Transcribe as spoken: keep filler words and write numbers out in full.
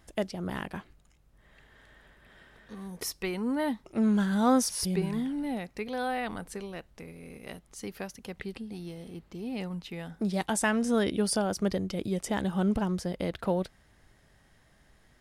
at jeg mærker. Mm, spændende. Meget spændende. spændende. Det glæder jeg mig til at, øh, at se første kapitel i, øh, i det eventyr. Ja, og samtidig jo så også med den der irriterende håndbremse af et kort.